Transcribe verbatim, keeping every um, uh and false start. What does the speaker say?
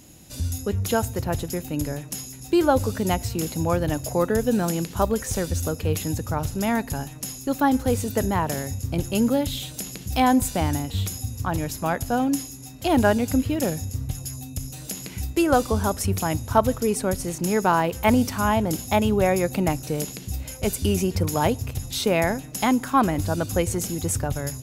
with just the touch of your finger. BeLocal connects you to more than a quarter of a million public service locations across America. You'll find places that matter in English and Spanish, on your smartphone and on your computer. BeLocal helps you find public resources nearby anytime and anywhere you're connected. It's easy to like, share, and comment on the places you discover.